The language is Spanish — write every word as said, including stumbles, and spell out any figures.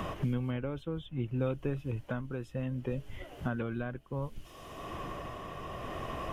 Numerosos islotes están presentes a lo largo